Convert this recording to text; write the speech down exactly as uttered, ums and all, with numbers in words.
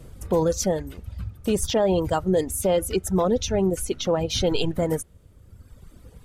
Bulletin. The Australian government says it's monitoring the situation in Venezuela.